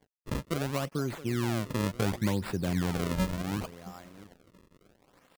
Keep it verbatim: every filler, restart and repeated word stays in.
For the Vipers, we can face most of them with a